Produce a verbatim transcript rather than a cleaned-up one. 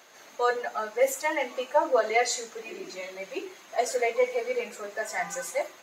और western MP का Gwalior Shivpuri reason में भी आइसोलेटेड हेवी रेनफॉल का चांसेस है।